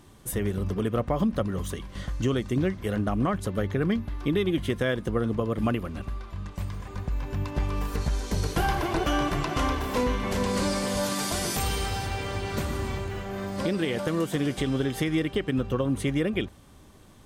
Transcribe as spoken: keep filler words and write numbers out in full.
சேவையிலிருந்து ஒலிபரப்பாகும் தமிழோசை ஜூலை திங்கள் இரண்டாம் நாள் செவ்வாய்க்கிழமை. இன்றைய நிகழ்ச்சியை தயாரித்து வழங்குபவர் மணிவண்ணன். இன்றைய தமிழோசை நிகழ்ச்சியில் முதலில் செய்தியறிக்கை, பின்னர் தொடரும் செய்தியரங்கில்